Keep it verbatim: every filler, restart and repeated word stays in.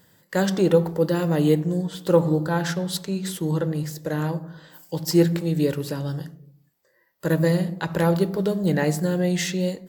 Každý rok podáva jednu z troch lukášovských súhrnných správ o cirkvi v Jeruzaleme. Prvé a pravdepodobne najznámejšie